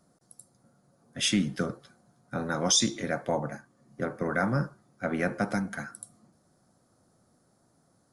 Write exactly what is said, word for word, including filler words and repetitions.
Així i tot, el negoci era pobre i el programa aviat va tancar.